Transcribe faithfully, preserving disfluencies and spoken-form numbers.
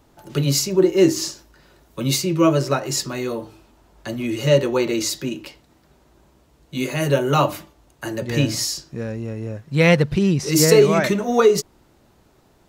But you see what it is? When you see brothers like Ismail and you hear the way they speak, you hear the love and the yeah. peace. Yeah, yeah, yeah. Yeah, the peace. They yeah, say right. you can always